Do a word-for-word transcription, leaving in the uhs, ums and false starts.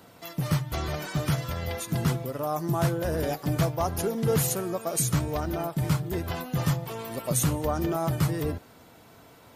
برحمة عند باطم لسه لقسوانا في لقسوانا في